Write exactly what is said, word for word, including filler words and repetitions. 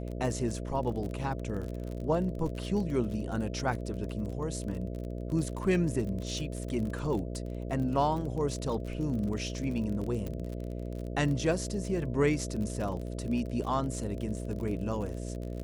as his probable captor one peculiarly unattractive-looking horseman, whose crimson sheepskin coat and long horsetail plume were streaming in the wind. And just as he had braced himself to meet the onset against the great Lois,